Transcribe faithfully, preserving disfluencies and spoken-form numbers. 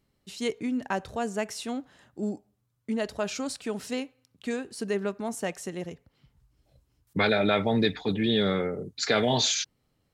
une à trois actions ou une à trois choses qui ont fait que ce développement s'est accéléré? Bah, la, la vente des produits, euh, parce qu'avant, je